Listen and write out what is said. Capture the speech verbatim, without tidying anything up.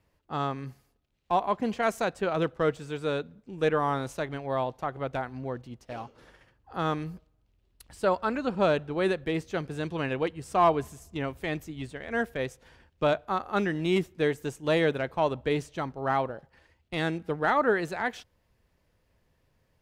Um, I'll, I'll contrast that to other approaches. There's a later on in a segment where I'll talk about that in more detail. Um, so under the hood, the way that Basejump is implemented, what you saw was this, you know, fancy user interface, but uh, underneath there's this layer that I call the Basejump router. And the router is actually